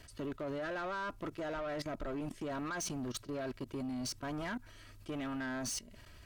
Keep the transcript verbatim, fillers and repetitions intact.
histórico de Álava, porque Álava es la provincia más industrial que tiene España, tiene unas